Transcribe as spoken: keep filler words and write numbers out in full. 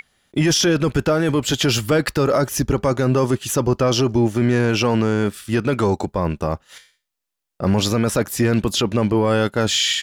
I jeszcze jedno pytanie, bo przecież wektor akcji propagandowych i sabotaży był wymierzony w jednego okupanta. A może zamiast akcji N potrzebna była jakaś